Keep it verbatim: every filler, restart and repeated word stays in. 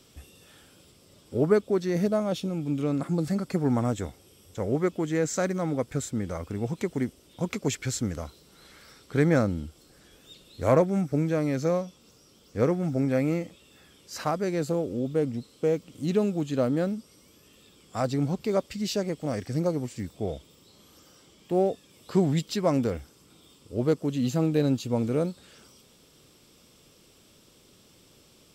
오백 고지에 해당하시는 분들은 한번 생각해 볼 만하죠. 자, 오백 고지에 쌀이나무가 폈습니다. 그리고 헛개꿀이, 헛개꽃이 폈습니다. 그러면 여러분 봉장에서 여러분 봉장이 사백에서 오백, 육백 이런 고지라면 아 지금 헛개가 피기 시작했구나 이렇게 생각해 볼 수 있고, 또 그 윗지방들 오백 고지 이상 되는 지방들은